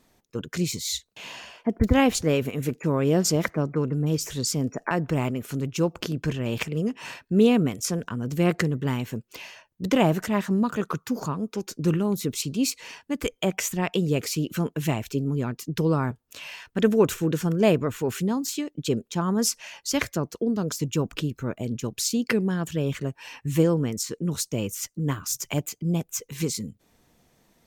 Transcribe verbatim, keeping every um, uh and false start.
door de crisis. Het bedrijfsleven in Victoria zegt dat door de meest recente uitbreiding van de JobKeeper-regelingen meer mensen aan het werk kunnen blijven. Bedrijven krijgen makkelijker toegang tot de loonsubsidies met de extra injectie van vijftien miljard dollar. Maar de woordvoerder van Labour voor Financiën, Jim Chalmers, zegt dat ondanks de JobKeeper en JobSeeker maatregelen veel mensen nog steeds naast het net vissen.